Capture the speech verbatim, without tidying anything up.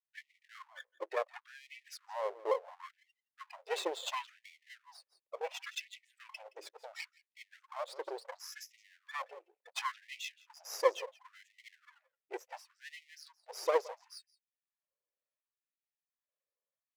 Adaptability is more important. When conditions change behaviors, make strategic thinking is crucial. Obstacles consist in having determination is essential. It's this readiness, decisiveness,